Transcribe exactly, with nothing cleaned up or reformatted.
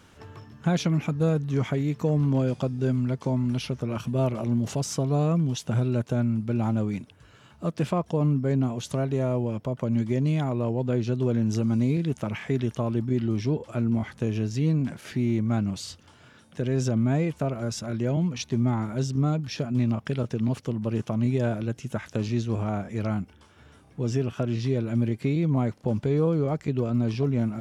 هاشم الحداد يحييكم ويقدم لكم نشرة الأخبار المفصلة مستهلة بالعناوين. اتفاق بين أستراليا وبابا نيوغيني على وضع جدول زمني لترحيل طالبي اللجوء المحتجزين في مانوس. تيريزا ماي ترأس اليوم اجتماع أزمة بشأن ناقلة النفط البريطانية التي تحتجزها إيران. وزير الخارجية الأمريكي مايك بومبيو يؤكد أن جوليان